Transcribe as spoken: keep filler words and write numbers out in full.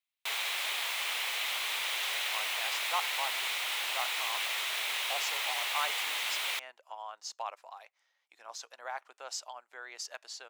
podcast dot podbean dot com, also on iTunes and on Spotify. You can also interact with us on various episode